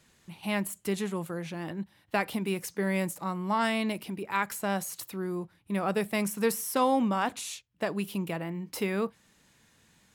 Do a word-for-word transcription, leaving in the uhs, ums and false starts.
enhanced digital version that can be experienced online. It can be accessed through, you know, other things. So there's so much that we can get into.